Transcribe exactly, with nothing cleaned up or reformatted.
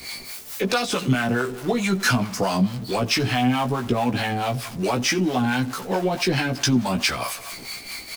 It doesn't matter where you come from, what you have or don't have, what you lack, or what you have too much of.